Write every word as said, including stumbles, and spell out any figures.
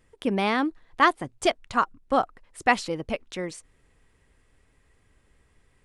Thank you, ma'am. That's a tip-top book, especially the pictures.